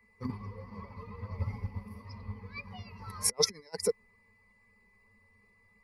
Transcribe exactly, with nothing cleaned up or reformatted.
השיער שלי נראה קצת